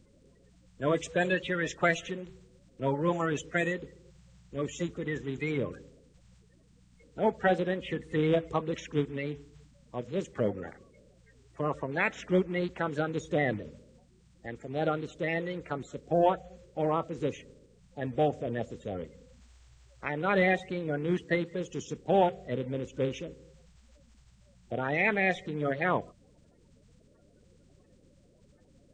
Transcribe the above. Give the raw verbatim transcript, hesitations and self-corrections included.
No expenditure is questioned, no rumor is printed, no secret is revealed. No president should fear public scrutiny of his program, for from that scrutiny comes understanding, and from that understanding comes support or opposition, and both are necessary. I am not asking your newspapers to support an administration, but I am asking your help